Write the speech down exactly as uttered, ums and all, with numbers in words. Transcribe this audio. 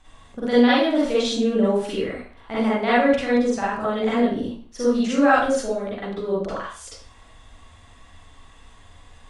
But the Knight of the Fish knew no fear, and had never turned his back on an enemy, so he drew out his horn and blew a blast.